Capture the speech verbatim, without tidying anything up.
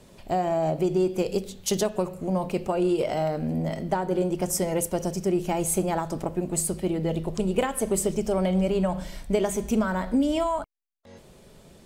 Eh, vedete, e c'è già qualcuno che poi ehm, dà delle indicazioni rispetto a titoli che hai segnalato proprio in questo periodo, Enrico, quindi grazie. Questo è il titolo nel mirino della settimana. Nio